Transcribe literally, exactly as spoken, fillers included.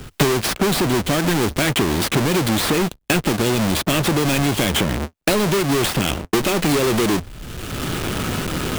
to exclusively partner with factories committed to safe, ethical, and responsible manufacturing. Elevate your style without the elevated